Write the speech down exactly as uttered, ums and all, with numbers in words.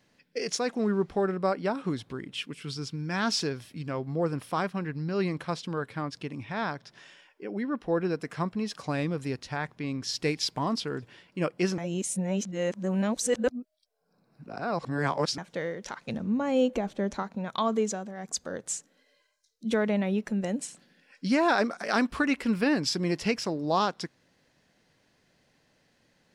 It's like when we reported about Yahoo's breach, which was this massive, you know, more than five hundred million customer accounts getting hacked. We reported that the company's claim of the attack being state-sponsored, you know, isn't... After talking to Mike, after talking to all these other experts, Jordan, are you convinced? Yeah, I'm I'm pretty convinced. I mean, it takes a lot to